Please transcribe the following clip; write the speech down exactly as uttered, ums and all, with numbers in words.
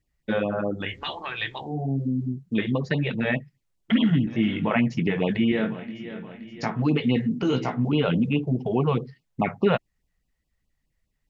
ờ, lấy mẫu thôi, lấy mẫu lấy mẫu xét nghiệm thôi ấy. Thì bọn anh chỉ việc là đi ờ, chọc mũi bệnh nhân, tức là chọc mũi ở những cái khu phố thôi, mà tức là